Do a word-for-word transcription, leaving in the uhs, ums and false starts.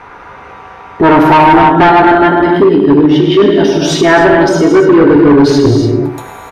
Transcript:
Però formen part de tant d'aquí que d'oxigen associada a la seva biodeclaració.